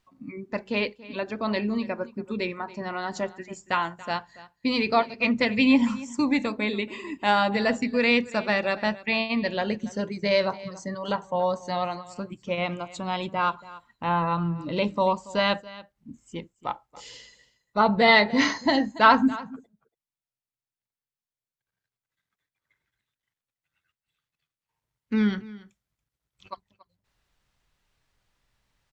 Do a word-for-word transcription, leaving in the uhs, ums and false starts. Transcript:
mh, perché la Gioconda è l'unica per cui tu devi mantenere una certa distanza. Quindi ricordo che intervenirono subito quelli eh, della sicurezza per, per prenderla. Lei ti sorrideva come se nulla fosse, ora non so di che nazionalità ehm, lei fosse. Sì, va- vabbè, sta- Mm.